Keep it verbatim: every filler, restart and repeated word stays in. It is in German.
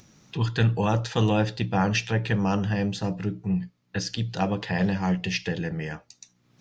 Durch den Ort verläuft die Bahnstrecke Mannheim–Saarbrücken, es gibt aber keine Haltestelle mehr.